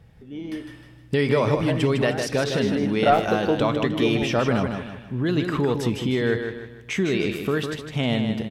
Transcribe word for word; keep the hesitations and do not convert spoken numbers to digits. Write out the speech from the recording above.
There you go. I hope you enjoyed that discussion with uh, Doctor Gabe Charbonneau. Really cool to hear truly a first-hand